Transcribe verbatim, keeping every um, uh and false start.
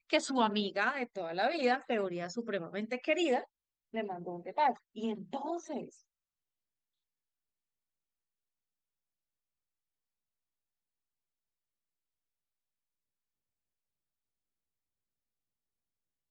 que su amiga de toda la vida, teoría supremamente querida, le mandó un detalle. Y entonces,